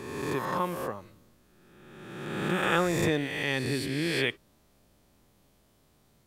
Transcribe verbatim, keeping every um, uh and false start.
come from? Ellington and his music